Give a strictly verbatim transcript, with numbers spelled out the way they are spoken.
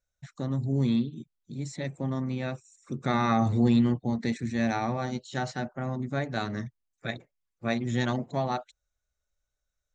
ficando ruim, e se a economia ficar ruim num contexto geral, a gente já sabe para onde vai dar, né? Vai, vai gerar um colapso.